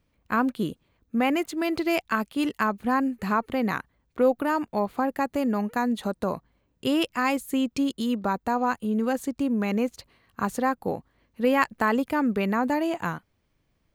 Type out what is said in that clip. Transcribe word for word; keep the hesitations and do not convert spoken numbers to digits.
ᱟᱢ ᱠᱤ ᱢᱮᱱᱮᱡᱢᱮᱱᱴ ᱨᱮ ᱟᱹᱠᱤᱞ ᱟᱵᱷᱨᱟᱱ ᱫᱷᱟᱯ ᱨᱮᱱᱟᱜ ᱯᱨᱳᱜᱨᱟᱢ ᱚᱯᱷᱟᱨ ᱠᱟᱛᱮ ᱱᱚᱝᱠᱟᱱ ᱡᱷᱚᱛᱚ ᱮ ᱟᱭ ᱥᱤ ᱴᱤ ᱤ ᱵᱟᱛᱟᱣᱟᱜ ᱤᱭᱩᱱᱤᱣᱮᱨᱥᱤᱴᱤ ᱢᱮᱱᱮᱡᱰ ᱟᱥᱲᱟᱠᱩ ᱨᱮᱭᱟᱜ ᱛᱟᱞᱤᱠᱟᱢ ᱵᱮᱱᱟᱣ ᱫᱟᱲᱮᱭᱟᱜᱼᱟ ?